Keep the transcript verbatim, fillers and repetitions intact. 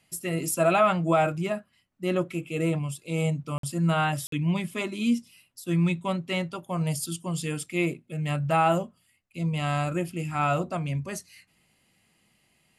este, estar a la vanguardia de lo que queremos. Entonces, nada, estoy muy feliz, estoy muy contento con estos consejos que pues, me has dado, que me ha reflejado también, pues,